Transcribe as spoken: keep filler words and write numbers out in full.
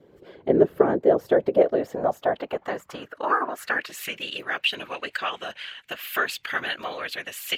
in the front, they'll start to get loose and they'll start to get those teeth, or we'll start to see the eruption of what we call the, the first permanent molars, or the